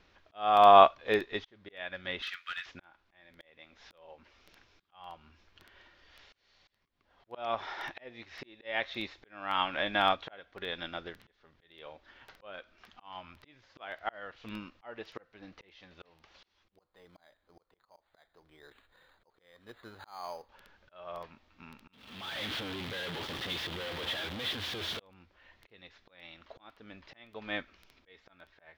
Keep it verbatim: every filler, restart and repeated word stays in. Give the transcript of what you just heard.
Uh, it, it should be animation, but it's not animating. So, um, well, as you can see, they actually spin around, and I'll try to put it in another different video. But um, these are, are some artist representations of what they might, what they call fractal gears. Okay, and this is how um, my infinitely variable continuously variable transmission system can explain quantum entanglement based on the fact